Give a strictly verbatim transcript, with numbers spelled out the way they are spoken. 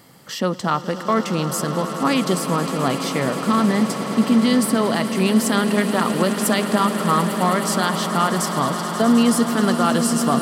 show topic, or dream symbol, or you just want to like, share, or comment, you can do so at dreamsounder dot wixsite dot com forward slash goddess vault. The music from the Goddess Vault